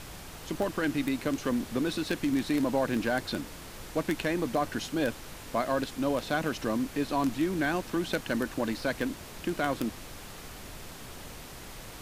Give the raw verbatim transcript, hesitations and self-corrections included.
Support for M P B comes from the Mississippi Museum of Art in Jackson. What Became of Doctor Smith by artist Noah Satterstrom is on view now through September twenty-second, two thousand.